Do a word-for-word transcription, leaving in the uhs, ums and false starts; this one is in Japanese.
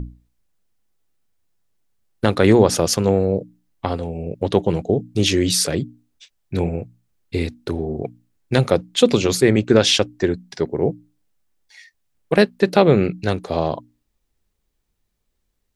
なんか要はさ、その、あの、男の子、にじゅういっさいの、えーっと、なんかちょっと女性見下しちゃってるってところこれって多分、なんか、